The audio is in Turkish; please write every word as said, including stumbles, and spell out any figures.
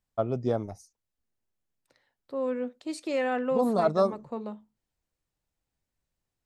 yararlı diyemez. Doğru. Keşke yararlı olsaydı ama Bunlardan kola.